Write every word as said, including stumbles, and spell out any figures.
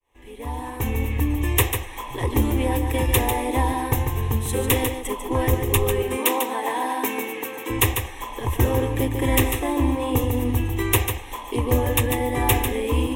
La lluvia que caerá sobre este cuerpo y mojará la flor que crece en mí y volverá.